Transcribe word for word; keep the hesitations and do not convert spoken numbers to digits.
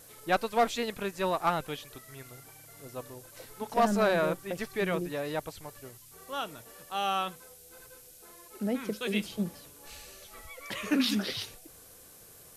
Я тут вообще не проделал. А, точно, тут мина. Я забыл. Ну, класса, да, иди вперед, я, я посмотрю. Ладно. А... Дайте что здесь?